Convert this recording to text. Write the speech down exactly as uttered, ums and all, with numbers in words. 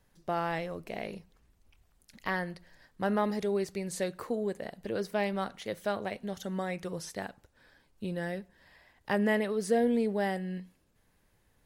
bi or gay. And my mum had always been so cool with it, but it was very much, it felt like not on my doorstep, you know? And then it was only when